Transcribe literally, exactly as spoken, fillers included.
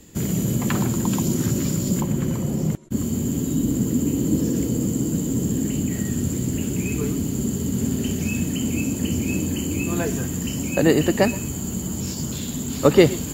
Tak ada, dia tekan. Okey.